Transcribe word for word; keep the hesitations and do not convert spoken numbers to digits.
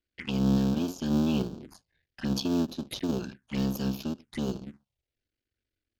and recent news continue to tour as a folk duo.